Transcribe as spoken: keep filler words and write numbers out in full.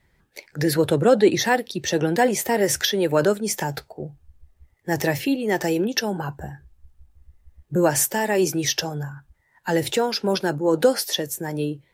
Gdy Złotobrody i Szarki przeglądali stare skrzynie w ładowni statku, natrafili na tajemniczą mapę. Była stara i zniszczona, ale wciąż można było dostrzec na niej